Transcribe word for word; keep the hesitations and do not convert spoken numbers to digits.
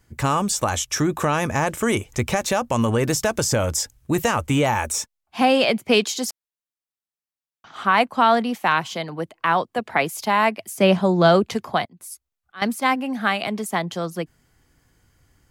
com slash true crime ad free to catch up on the latest episodes without the ads. Hey, it's Paige. Just high quality fashion without the price tag. Say hello to Quince. I'm snagging high-end essentials like